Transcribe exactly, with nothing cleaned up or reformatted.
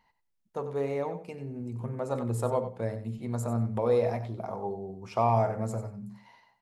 طب هي ممكن يكون مثلا بسبب ان في مثلا بواقي اكل او شعر مثلا،